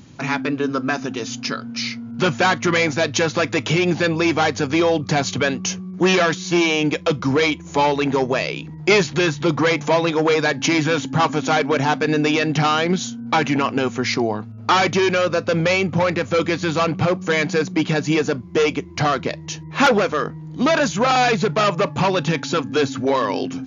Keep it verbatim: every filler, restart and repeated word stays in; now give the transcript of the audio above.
what happened in the Methodist Church. The fact remains that just like the kings and Levites of the Old Testament, we are seeing a great falling away. Is this the great falling away that Jesus prophesied would happen in the end times? I do not know for sure. I do know that the main point of focus is on Pope Francis because he is a big target. However, let us rise above the politics of this world.